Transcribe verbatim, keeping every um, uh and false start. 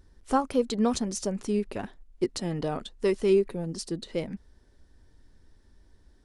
Thalcave did not understand Theuka, it turned out, though Theuka understood him.